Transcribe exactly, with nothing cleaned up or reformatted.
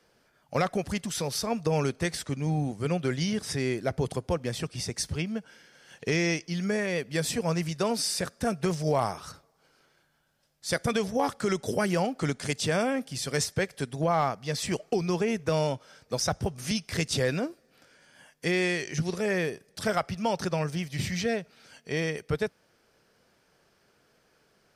On l'a compris tous ensemble dans le texte que nous venons de lire, c'est l'apôtre Paul bien sûr qui s'exprime et il met bien sûr en évidence certains devoirs. Certains devoirs que le croyant, que le chrétien qui se respecte doit bien sûr honorer dans, dans sa propre vie chrétienne. Et je voudrais très rapidement entrer dans le vif du sujet et peut-être